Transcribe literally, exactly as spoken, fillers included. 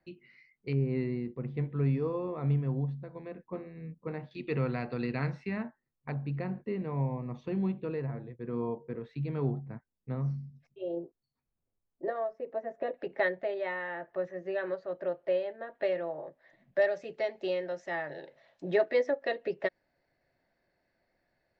Eh, por ejemplo, yo, a mí me gusta comer con, con ají, pero la tolerancia al picante no, no soy muy tolerable, pero, pero sí que me gusta, ¿no? Sí. No, sí, pues es que el picante ya, pues es digamos otro tema, pero, pero sí te entiendo, o sea, el- yo pienso que el picante